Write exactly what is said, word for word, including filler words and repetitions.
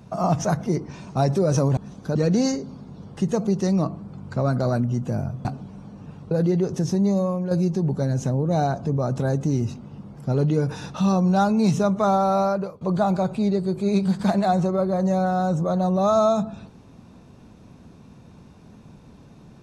Ah, sakit. Ah, itu asal orang. Jadi kita pergi tengok kawan-kawan kita. Kalau dia duduk tersenyum lagi tu bukan asam urat, tu arthritis. Kalau dia ha, menangis sampai duk pegang kaki dia ke kiri ke kanan sebagainya, subhanallah,